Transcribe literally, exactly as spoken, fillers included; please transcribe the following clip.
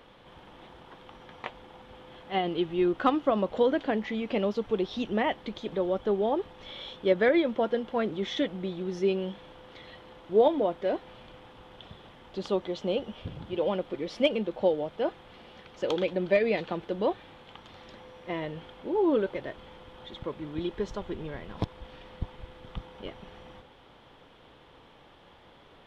And if you come from a colder country, you can also put a heat mat to keep the water warm. Yeah, very important point, you should be using warm water to soak your snake. You don't want to put your snake into cold water, so it will make them very uncomfortable. And ooh, look at that. She's probably really pissed off with me right now. Yeah.